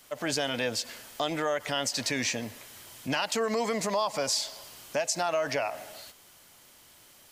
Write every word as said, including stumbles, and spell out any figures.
representatives under our Constitution, not to remove him from office. That's not our job.